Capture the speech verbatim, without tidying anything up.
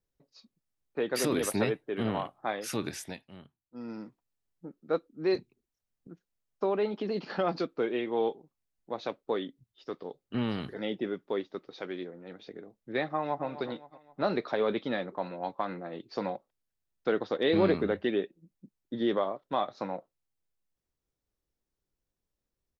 正確に言えば喋ってるのは。はい。そうですね。うん。うん。だで、それに気づいてからはちょっと英語話者っぽい人と、うん、ネイティブっぽい人と喋るようになりましたけど、前半は本当になんで会話できないのかもわかんない、その、それこそ英語力だけで言えば、うん、まあその、